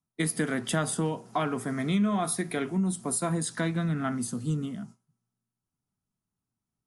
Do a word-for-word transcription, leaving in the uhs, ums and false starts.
Este rechazo a lo femenino hace que algunos pasajes caigan en la misoginia.